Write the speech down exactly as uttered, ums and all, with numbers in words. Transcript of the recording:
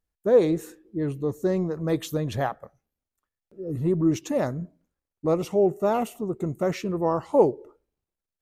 Faith is the thing that makes things happen. In Hebrews ten, let us hold fast to the confession of our hope